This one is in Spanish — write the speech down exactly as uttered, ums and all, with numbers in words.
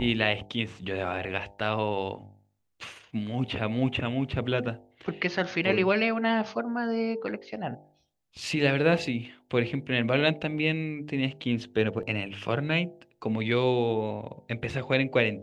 Y las skins, yo debo haber gastado pf, mucha, mucha, mucha plata. Porque eso al final Por- igual es una forma de coleccionar. Sí, la verdad sí. Por ejemplo, en el Valorant también tenía skins, pero pues, en el Fortnite, como yo empecé a jugar en cuarentena,